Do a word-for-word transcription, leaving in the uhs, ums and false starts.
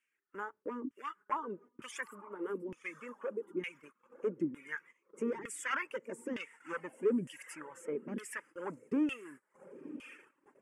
na one one pressure to be na go pay din ko betu ya ide edunya ti ya sore keke se you the frame gift you say but it's a odin